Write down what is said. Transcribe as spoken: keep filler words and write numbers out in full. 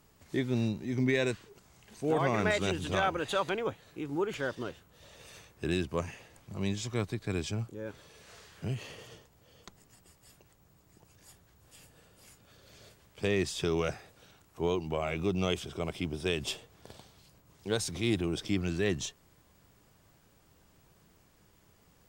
You can you can be at it four no, times. I can imagine it's a job in itself anyway, even with a sharp knife. It is, boy. I mean, just look how thick that is, you know? Yeah. Right. Pays to uh, go out and buy a good knife that's going to keep its edge. That's the key to it, is keeping its edge.